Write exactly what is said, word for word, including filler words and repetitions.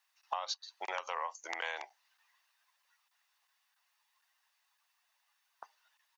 asked another of the men.